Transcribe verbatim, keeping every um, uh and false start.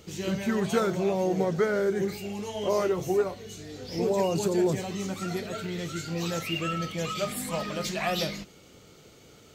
الكيوتات اللهم بارك. هاي خويا ما شاء الله. راه ديما كندير اثمنه جد مناسبه اللي ما كاينش لا في السوق لا في العالم.